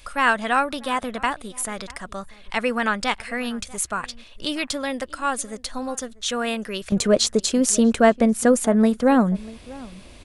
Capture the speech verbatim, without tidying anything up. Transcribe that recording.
crowd had already gathered about the excited couple, everyone on deck hurrying to the spot, eager to learn the cause of the tumult of joy and grief into which the two seemed to have been so suddenly thrown.